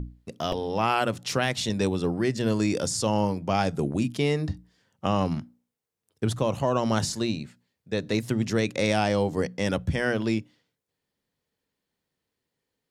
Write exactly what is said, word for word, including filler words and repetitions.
a lot of traction. There was originally a song by The Weeknd. Um, it was called Heart on My Sleeve that they threw Drake A I over, and apparently